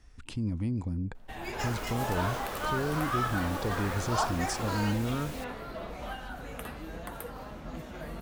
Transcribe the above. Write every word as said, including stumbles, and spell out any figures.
King of England, his brother, clearly ignorant of the existence of a mirror